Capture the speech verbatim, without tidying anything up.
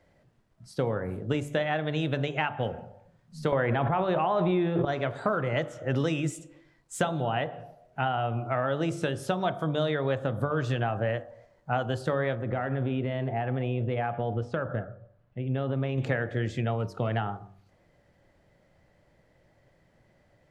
story, at least the Adam and Eve and the apple story. Now, probably all of you like have heard it, at least somewhat, um, or at least are somewhat familiar with a version of it, uh, the story of the Garden of Eden, Adam and Eve, the apple, the serpent. You know the main characters, you know what's going on.